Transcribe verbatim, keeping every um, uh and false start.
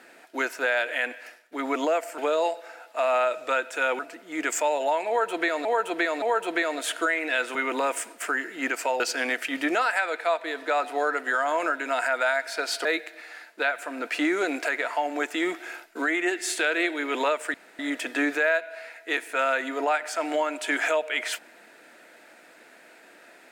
with that. And we would love for well, uh, but uh, you to follow along. The words will be on the words will be on the words will be on the screen, as we would love for you to follow this. And if you do not have a copy of God's Word of your own, or do not have access to take that from the pew and take it home with you, read it, study it. We would love for you to do that. If uh, you would like someone to help explain